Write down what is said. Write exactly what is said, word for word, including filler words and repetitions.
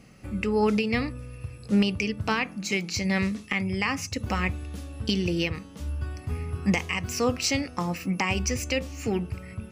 duodenum, middle part jejunum, and last part ileum. The absorption of digested food